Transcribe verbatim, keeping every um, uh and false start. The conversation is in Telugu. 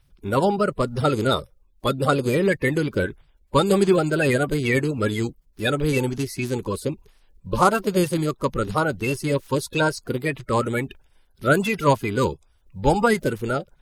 నవంబర్ పద్నాలుగున పద్నాలుగు ఏళ్ల టెండూల్కర్ పంతొమ్మిది వందల ఎనభై ఏడు మరియు ఎనభై ఎనిమిది సీజన్ కోసం భారతదేశం యొక్క ప్రధాన దేశీయ first class cricket tournament Ranji ట్రోఫీలో బొంబాయి తరఫున